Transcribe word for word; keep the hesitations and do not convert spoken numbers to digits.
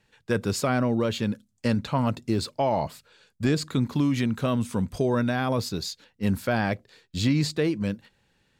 that the Sino-Russian entente is off. This conclusion comes from poor analysis. In fact, Xi's statement